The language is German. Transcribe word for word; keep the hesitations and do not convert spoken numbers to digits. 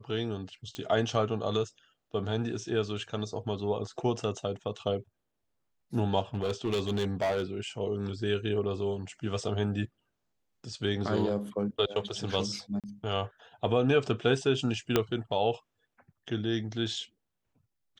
bringen und ich muss die einschalten und alles. Beim Handy ist eher so, ich kann das auch mal so als kurzer Zeitvertreib nur machen, weißt du, oder so nebenbei. So, ich schaue irgendeine Serie oder so und spiele was am Handy. Deswegen Ah so, ja, voll. vielleicht auch Ja, ein ich bisschen check schon, was was. du meinst. Ja. Aber nee, auf der PlayStation, ich spiele auf jeden Fall auch gelegentlich.